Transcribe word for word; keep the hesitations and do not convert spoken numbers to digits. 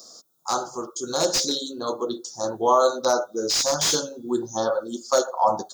Unfortunately, nobody can warrant that the sanction will have an effect on the